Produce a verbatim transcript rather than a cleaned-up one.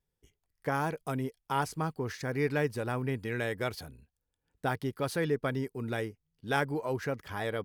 car अनि आस्माको शरीरलाई जलाउने निर्णय गर्छन् ताकि कसैले पनि उनलाई लागुऔषध खाएर